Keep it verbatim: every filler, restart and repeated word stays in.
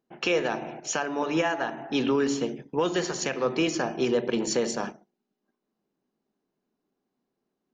queda salmodiada y dulce voz de sacerdotisa y de princesa.